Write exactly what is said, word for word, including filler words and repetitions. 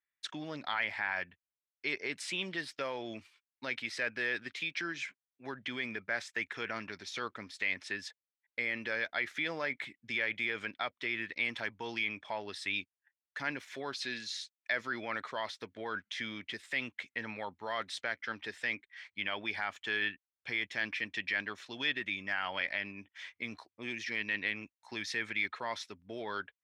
schooling I had, it, it seemed as though, like you said, the, the teachers were doing the best they could under the circumstances. And uh, I feel like the idea of an updated anti-bullying policy kind of forces everyone across the board to to think in a more broad spectrum, to think, you know, we have to pay attention to gender fluidity now and inclusion and inclusivity across the board.